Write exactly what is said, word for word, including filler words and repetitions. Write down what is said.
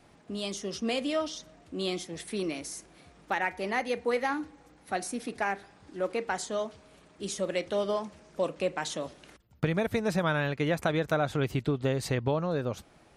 ni en sus medios ni en sus fines, para que nadie pueda falsificar lo que pasó y, sobre todo, por qué pasó. Primer fin de semana en el que ya está abierta la solicitud de ese bono de dos